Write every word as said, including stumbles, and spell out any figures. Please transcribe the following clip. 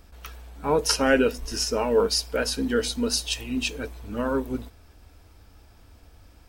Outside of these hours, passengers must change at Norwood